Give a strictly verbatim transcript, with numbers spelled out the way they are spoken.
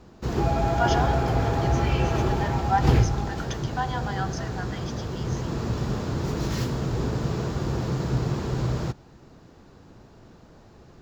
Uważamy to różnicę i za zdenerwowanie wskutek oczekiwania mających nadejść wizji.